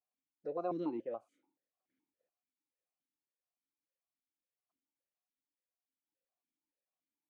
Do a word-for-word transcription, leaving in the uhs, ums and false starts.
どこでもドアで行けます。